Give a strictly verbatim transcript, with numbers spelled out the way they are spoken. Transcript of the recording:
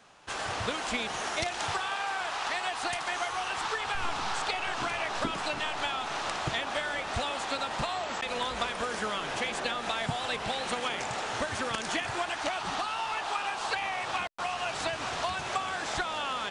Lucic in front, and it's saved by Rollins. Rebound, Skinner right across the net mount, and very close to the post. Right along by Bergeron, chased down by Hall, he pulls away. Bergeron, jet one across. Oh, and what a save by Rollins on Marchand.